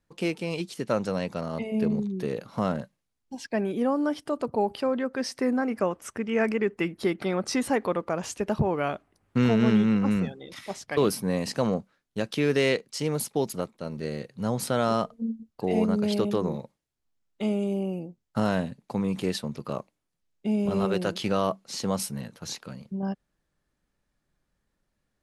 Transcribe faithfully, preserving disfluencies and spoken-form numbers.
経験生きてたんじゃないかなえって思っーて、はい。確かにいろんな人とこう協力して何かを作り上げるっていう経験を小さい頃からしてた方がうんうん今後に生きますうんうん。よね。確かに。そうですね。しかも野球でチームスポーツだったんで、なおさら、うんえこう、なんか人とー、の、えー、はい、コミュニケーションとかえ学べたー、気がしますね。確かに。な